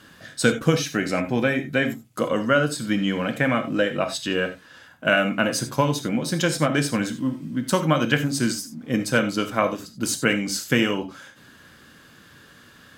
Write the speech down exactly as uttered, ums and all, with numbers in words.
So Push, for example, they, they've got a relatively new one. It came out late last year, um, and it's a coil spring. What's interesting about this one is we're talking about the differences in terms of how the, the springs feel.